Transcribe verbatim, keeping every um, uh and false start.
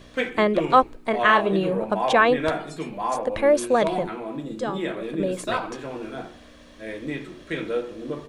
and up an avenue of giant trees, the Paris led him down the amazement.